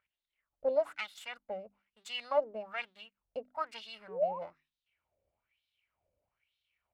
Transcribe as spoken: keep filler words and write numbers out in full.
ਉਹ ਐਸ਼ਰ ਤੋਂ ਜੀਨੋ ਗੋਵਰ ਦੀ ਇੱਕੋ ਜਿਹੀ ਹੁੰਦੀ ਹੈ।